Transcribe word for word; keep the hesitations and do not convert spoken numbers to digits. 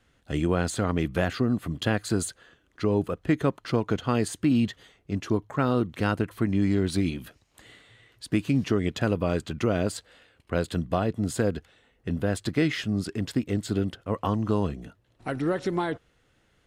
A U S Army veteran from Texas drove a pickup truck at high speed into a crowd gathered for New Year's Eve. Speaking during a televised address, President Biden said investigations into the incident are ongoing. I've directed my